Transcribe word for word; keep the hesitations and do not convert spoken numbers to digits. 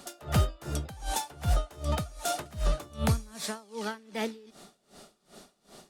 Mana жалған дәлел